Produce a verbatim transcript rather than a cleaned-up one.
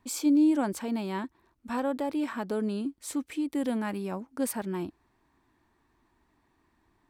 बिसिनि रनसायनाया भारतारि हादरनि सुफि दोरोङारियाव गोसारनाय।